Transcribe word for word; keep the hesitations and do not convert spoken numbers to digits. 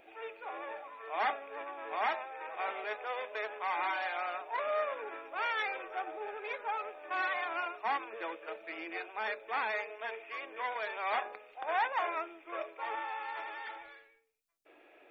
Up, up, a little bit higher. Oh, my, the moon is on fire. Come, Josephine, in my flying machine going up. Hold on, goodbye.